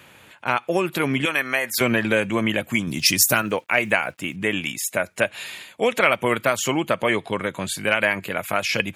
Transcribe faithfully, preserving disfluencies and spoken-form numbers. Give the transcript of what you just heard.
a oltre un milione e mezzo nel duemilaquindici, stando ai dati dell'Istat. Oltre alla povertà assoluta, poi occorre considerare anche la fascia di